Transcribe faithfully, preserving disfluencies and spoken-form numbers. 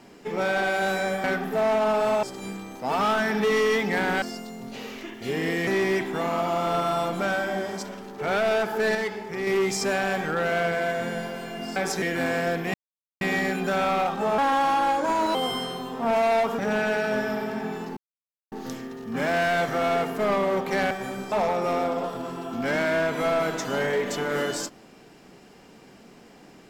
Finding at He promised perfect peace and rest, as hidden in the hollow of heaven. Never foe can follow, never traitors.